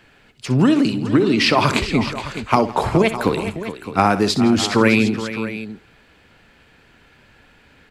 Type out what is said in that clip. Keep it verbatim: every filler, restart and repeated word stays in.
It's really, really shocking how quickly uh, this new strain